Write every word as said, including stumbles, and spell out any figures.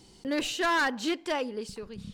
Le chat jeta les souris.